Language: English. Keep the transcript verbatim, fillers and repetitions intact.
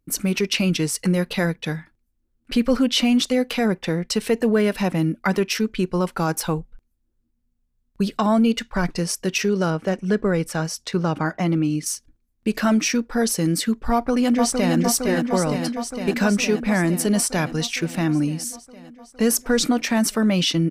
major changes in their character. People who change their character to fit the way of heaven are the true people of God's hope. We all need to practice the true love that liberates us to love our enemies. Become true persons who properly understand the spirit world. Become true parents and establish true families. This personal transformation